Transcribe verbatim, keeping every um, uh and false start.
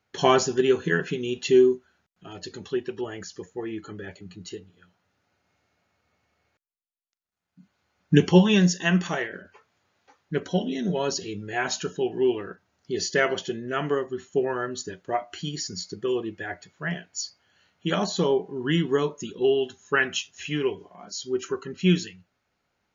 pause the video here if you need to, uh, to complete the blanks before you come back and continue. Napoleon's empire. Napoleon was a masterful ruler. He established a number of reforms that brought peace and stability back to France. He also rewrote the old French feudal laws, which were confusing.